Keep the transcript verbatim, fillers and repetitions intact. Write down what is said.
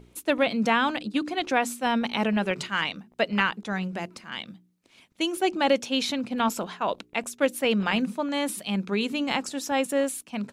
Once they're written down, you can address them at another time, but not during bedtime. Things like meditation can also help. Experts say mindfulness and breathing exercises can